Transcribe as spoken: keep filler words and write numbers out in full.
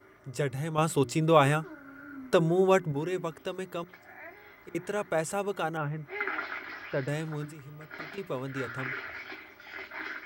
जॾहिं मां सोचींदो आहियां त मूं वटि बुरे वक़्त में कम एतिरा पैसा बि कान आहिनि, तॾहिं मुंहिंजी हिमत टुटी पवंदी अथमि।